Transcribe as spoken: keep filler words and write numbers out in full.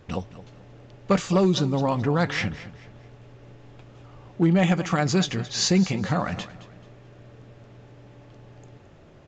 but flows in the wrong direction. We may have a transistor sinking current.